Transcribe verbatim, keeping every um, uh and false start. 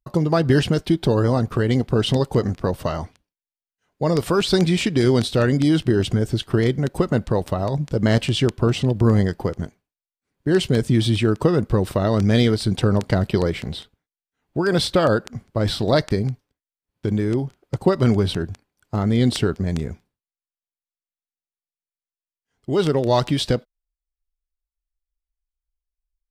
Welcome to my Beersmith tutorial on creating a personal equipment profile. One of the first things you should do when starting to use Beersmith is create an equipment profile that matches your personal brewing equipment. Beersmith uses your equipment profile in many of its internal calculations. We're going to start by selecting the new Equipment Wizard on the Insert menu. The wizard will walk you step